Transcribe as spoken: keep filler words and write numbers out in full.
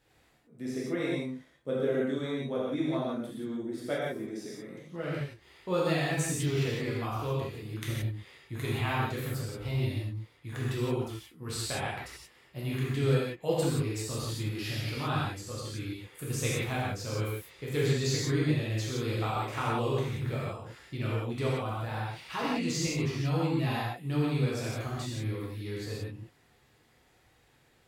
disagreeing, but they're doing what we want them to do, respectfully disagreeing. Right. Well, that's the Jewish idea of machloket, that you can you can have a difference of opinion, you can do it with respect, and you can do it, ultimately it's supposed to be l'shem shamayim, it's supposed to be for the sake of heaven. So if, if there's a disagreement and it's really about like how low can you go, you know, we don't want that. How do you distinguish, knowing that, knowing you as I've come to know you over the years, and